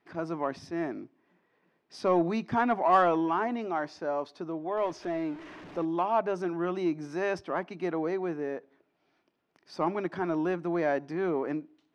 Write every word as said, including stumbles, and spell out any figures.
because of our sin. So we kind of are aligning ourselves to the world, saying the law doesn't really exist, or I could get away with it, so I'm going to kind of live the way I do. And